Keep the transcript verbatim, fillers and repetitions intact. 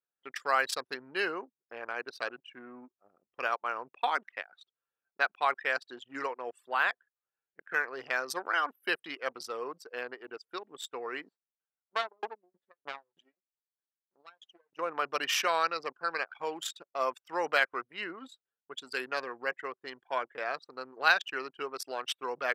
to try something new, and I decided to uh, put out my own podcast. That podcast is You Don't Know Flack. It currently has around fifty episodes, and it is filled with stories about old technology. Last year, I joined my buddy Sean as a permanent host of Throwback Reviews, which is another retro-themed podcast. And then last year, the two of us launched Throwback